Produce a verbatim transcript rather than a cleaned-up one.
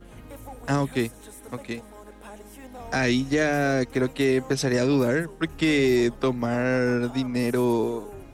Ah, ok, ok. Ahí ya creo que empezaría a dudar porque tomar dinero